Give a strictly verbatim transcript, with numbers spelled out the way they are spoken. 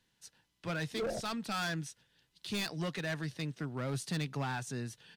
But I think yeah. sometimes you can't look at everything through rose-tinted glasses.